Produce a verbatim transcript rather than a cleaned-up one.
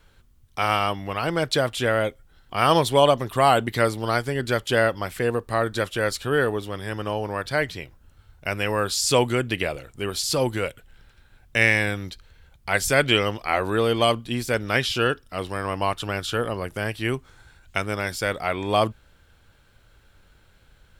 Um, when I met Jeff Jarrett, I almost welled up and cried because when I think of Jeff Jarrett, my favorite part of Jeff Jarrett's career was when him and Owen were a tag team. And they were so good together. They were so good. And I said to him, I really loved, he said, nice shirt. I was wearing my Macho Man shirt. I was like, thank you. And then I said, I loved